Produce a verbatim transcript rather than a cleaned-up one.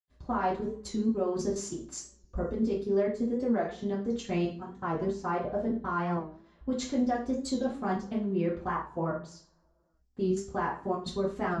plied with two rows of seats, perpendicular to the direction of the train on either side of an aisle, which conducted to the front and rear platforms. These platforms were found